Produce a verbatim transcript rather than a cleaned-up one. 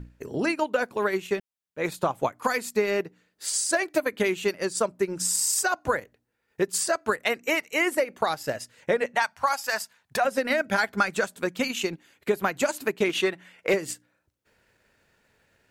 a legal declaration based off what Christ did. Sanctification is something separate. It's separate, and it is a process, and it, that process doesn't impact my justification, because my justification is